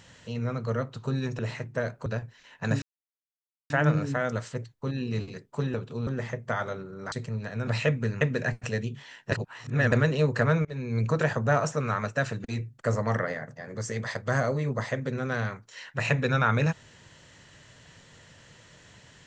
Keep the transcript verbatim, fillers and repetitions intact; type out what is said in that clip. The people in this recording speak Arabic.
ان انا جربت كل انت الحته كده. انا فعلا انا فعلا لفيت كل ال- كل اللي بتقول كل حته على التشيكن، لان انا بحب بحب الاكله دي. كمان ايه، وكمان من من كتر حبها اصلا انا عملتها في البيت كذا مره يعني يعني بس ايه بحبها قوي، وبحب ان انا بحب ان انا اعملها.